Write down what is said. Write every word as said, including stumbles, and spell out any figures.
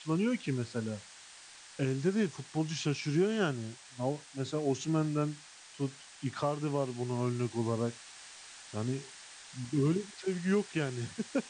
kullanıyor ki mesela. Elde değil. Futbolcu şaşırıyor yani. Mesela Osimhen'den tut, Icardi var buna örnek olarak. Yani böyle bir sevgi yok yani.